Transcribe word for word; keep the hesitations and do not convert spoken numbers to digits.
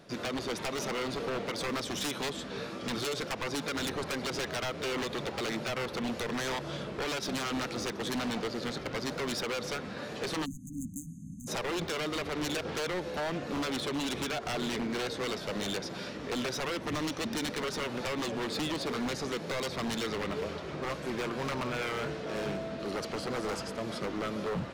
capacitándose, estar desarrollándose como personas, sus hijos, mientras ellos se capacitan, el hijo está en clase de karate, el otro toca la guitarra, o está en un torneo, o la señora en una clase de cocina mientras el señor se capacita, o viceversa. Es un desarrollo integral de la familia, pero con una visión muy dirigida al ingreso de las familias. El desarrollo económico tiene que verse reflejado en los bolsillos y en las mesas de todas las familias de Guanajuato. ¿No? Y de alguna manera, eh, pues las personas de las que estamos hablando